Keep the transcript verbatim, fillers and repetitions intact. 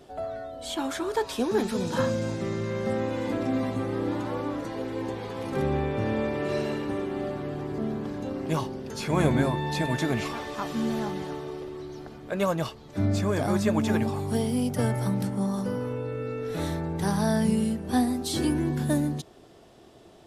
小时候他挺稳重的。你好，请问有没有见过这个女孩？好，没有没有。哎，你好你好，请问有没有见过这个女孩？大雨般倾盆。